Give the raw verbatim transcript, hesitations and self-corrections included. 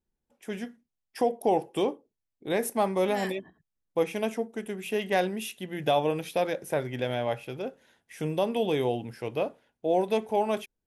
Çocuk çok korktu. Resmen böyle hani He. başına çok kötü bir şey gelmiş gibi davranışlar sergilemeye başladı. Şundan dolayı olmuş o da. Orada korna